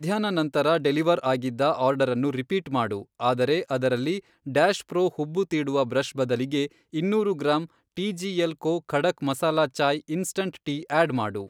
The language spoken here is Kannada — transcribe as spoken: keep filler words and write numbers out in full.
ಮಧ್ಯಾಹ್ನ ನಂತರ ಡೆಲಿವರ್ ಆಗಿದ್ದ ಆರ್ಡರನ್ನು ರಿಪೀಟ್ ಮಾಡು, ಆದರೆ ಅದರಲ್ಲಿ ಡ್ಯಾಷ್ ಪ್ರೊ ಹುಬ್ಬು ತೀಡುವ ಬ್ರಷ್ ಬದಲಿಗೆ ಇನ್ನೂರು ಗ್ರಾಂ ಟಿ.ಜಿ.ಎಲ್ ಕೋ ಖಡಕ್ ಮಸಾಲಾ ಚಾಯ್ ಇನ್ಸ್ಟಂಟ್ ಟೀ ಆಡ್ ಮಾಡು.